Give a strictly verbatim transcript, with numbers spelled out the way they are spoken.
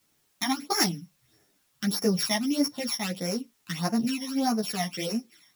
And I'm fine. I'm still seven years post-surgery. I haven't needed any other surgery.